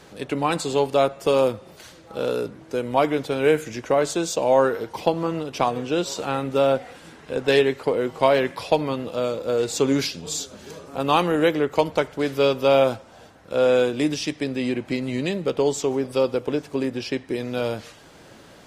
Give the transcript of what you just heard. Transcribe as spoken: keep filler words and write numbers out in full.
It reminds us of that uh, uh, the migrant and refugee crisis are common challenges, and uh, they require, require common uh, uh, solutions. And I'm in regular contact with uh, the uh, leadership in the European Union, but also with uh, the political leadership in uh,